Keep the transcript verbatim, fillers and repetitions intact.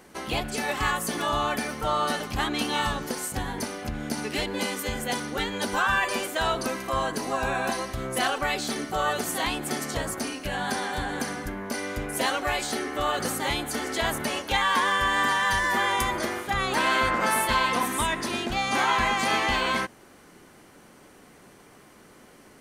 Get your house in order for the coming of the sun. The good news is that when the party's over for the world, celebration for the saints has just begun. Celebration for the saints has just begun. When the saints, when the saints go marching in. Marching in.